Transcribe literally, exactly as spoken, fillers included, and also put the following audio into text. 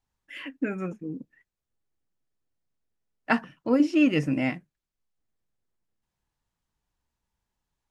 そうそうそう。あ、美味しいですね。